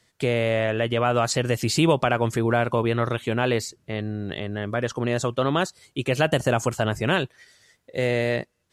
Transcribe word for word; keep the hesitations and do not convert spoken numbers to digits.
que le ha llevado a ser decisivo para configurar gobiernos regionales en, en, en varias comunidades autónomas y que es la tercera fuerza nacional. Eh,